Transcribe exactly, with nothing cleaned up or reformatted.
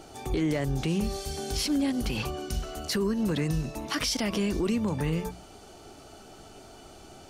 일 년 뒤, 십 년 뒤 좋은 물은 확실하게 우리 몸을